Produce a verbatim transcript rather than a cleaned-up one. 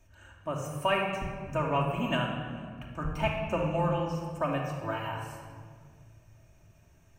must fight the Ravina to protect the mortals from its wrath.